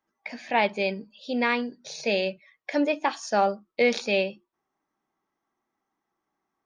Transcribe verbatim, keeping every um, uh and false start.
cyffredin, hunain, lle, cymdeithasol, y lle.